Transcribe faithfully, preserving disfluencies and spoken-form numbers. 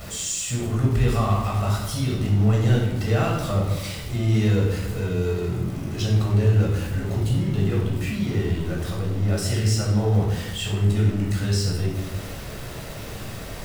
sur l'opéra à partir des moyens du théâtre, et euh, Jeanne Candel le continue d'ailleurs depuis, elle a travaillé assez récemment sur le dialogue de Lucrèce avec